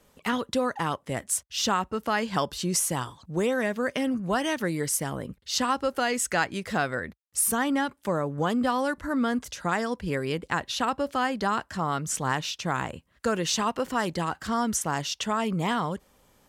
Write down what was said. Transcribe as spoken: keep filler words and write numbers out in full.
Outdoor outfits. Shopify helps you sell. Wherever and whatever you're selling, Shopify's got you covered. Sign up for a one dollar per month trial period at shopify.com slash try. Go to shopify.com slash try now